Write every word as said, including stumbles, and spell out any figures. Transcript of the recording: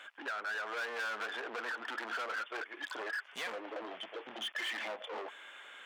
Ja, nou ja, wij, uh, wij, wij liggen natuurlijk in de veiligheidsregio Utrecht. Ja. En dan hebben we natuurlijk ook een discussie gehad over